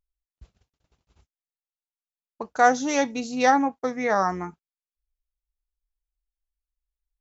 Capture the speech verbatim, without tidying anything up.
покажи обезьяну павиана